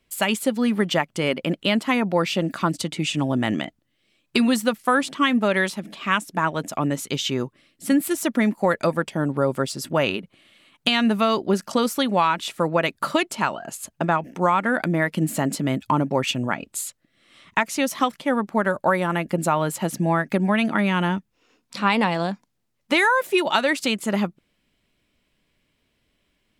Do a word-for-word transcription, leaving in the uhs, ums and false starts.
decisively rejected an anti-abortion constitutional amendment. It was the first time voters have cast ballots on this issue since the Supreme Court overturned Roe versus Wade. And the vote was closely watched for what it could tell us about broader American sentiment on abortion rights. Axios healthcare reporter Oriana Gonzalez has more. Good morning, Oriana. Hi, Nyla. There are a few other states that have